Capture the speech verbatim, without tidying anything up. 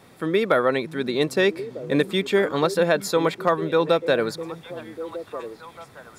For me, by running it through the intake, in the future, unless it had so much carbon buildup that it was